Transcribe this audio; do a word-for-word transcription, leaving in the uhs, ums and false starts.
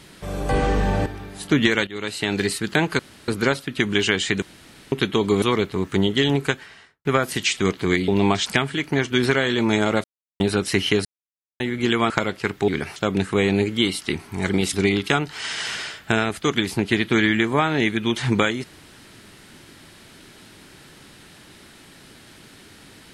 Студия Радио России Андрей Светенко. Здравствуйте. В ближайшие два минуты итоговый обзор этого понедельника, двадцать четвёртого июля. Полномасштабный конфликт между Израилем и арабской организацией Хезболла на юге Ливана. Характер полугода штабных военных действий. Армия израильтян э, вторглись на территорию Ливана и ведут бои